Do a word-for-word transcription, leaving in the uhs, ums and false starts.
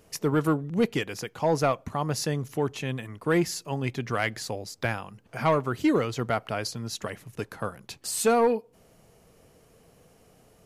It's the river wicked as it calls out promising fortune and grace only to drag souls down. However, heroes are baptized in the strife of the current. So